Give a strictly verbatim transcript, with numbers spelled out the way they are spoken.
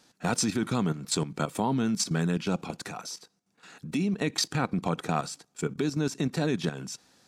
Herzlich willkommen zum Performance Manager Podcast, dem Expertenpodcast für Business Intelligence